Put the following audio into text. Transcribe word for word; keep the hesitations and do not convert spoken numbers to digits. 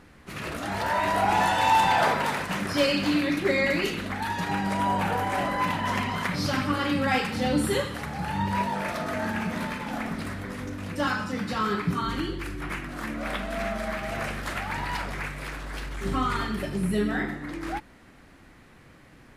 J D McCrary, Shahadi Wright Joseph, Doctor John Connie, Hans Zimmer,